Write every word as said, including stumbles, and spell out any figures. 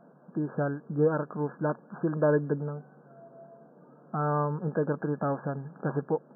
official, J R Cruz, lahat sila dadagdag ng um, Integra three thousand kasi po